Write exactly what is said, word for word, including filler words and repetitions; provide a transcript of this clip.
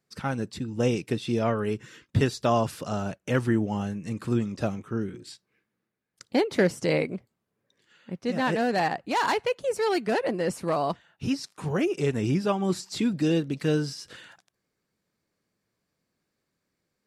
kind of too late because she already pissed off uh, everyone, including Tom Cruise. Interesting. I did yeah, not know I, that. Yeah, I think he's really good in this role. He's great in it. He's almost too good because